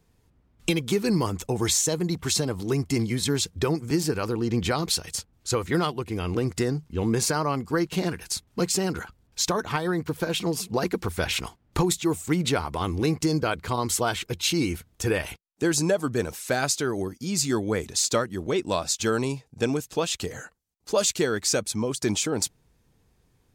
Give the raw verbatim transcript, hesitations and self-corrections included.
In a given month, over seventy percent of LinkedIn users don't visit other leading job sites. So if you're not looking on LinkedIn, you'll miss out on great candidates like Sandra. Start hiring professionals like a professional. Post your free job on linkedin dot com slash achieve today. There's never been a faster or easier way to start your weight loss journey than with PlushCare. PlushCare accepts most insurance.